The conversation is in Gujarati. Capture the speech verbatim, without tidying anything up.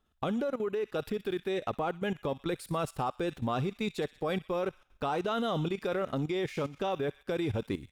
અંડરવુડે કથિત રીતે અપાર્ટમેન્ટ કોમ્પ્લેક્સમાં સ્થાપિત માહિતી ચેકપોઇન્ટ પર કાયદાના અમલીકરણ અંગે શંકા વ્યક્ત કરી હતી.